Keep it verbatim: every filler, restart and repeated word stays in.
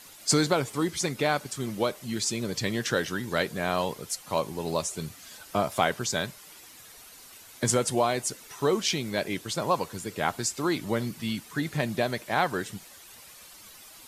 So there's about a three percent gap between what you're seeing in the ten-year Treasury right now. Let's call it a little less than uh, five percent. And so that's why it's approaching that eight percent level, because the gap is three. When the pre-pandemic average